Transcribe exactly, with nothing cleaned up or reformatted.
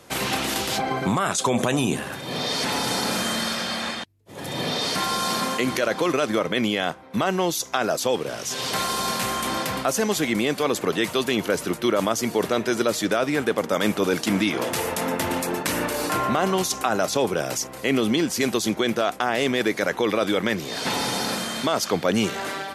Más compañía. En Caracol Radio Armenia, manos a las obras. Hacemos seguimiento a los proyectos de infraestructura más importantes de la ciudad y el departamento del Quindío. Manos a las obras, en los mil ciento cincuenta A M de Caracol Radio Armenia. Más compañía.